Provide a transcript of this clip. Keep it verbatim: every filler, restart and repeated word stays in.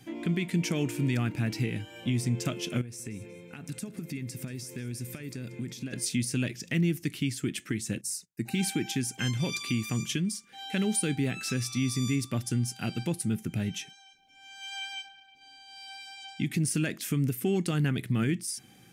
can be controlled from the iPad here using Touch O S C. At the top of the interface there is a fader which lets you select any of the key switch presets. The key switches and hotkey functions can also be accessed using these buttons at the bottom of the page. You can select from the four dynamic modes,